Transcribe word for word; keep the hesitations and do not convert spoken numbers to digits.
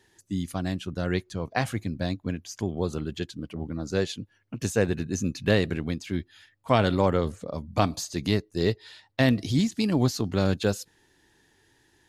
the financial director of African Bank when it still was a legitimate organization. Not to say that it isn't today, but it went through quite a lot of, of bumps to get there. And he's been a whistleblower just